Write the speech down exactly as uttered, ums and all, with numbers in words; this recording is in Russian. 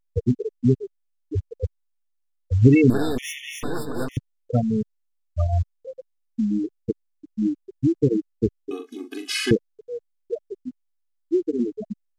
Время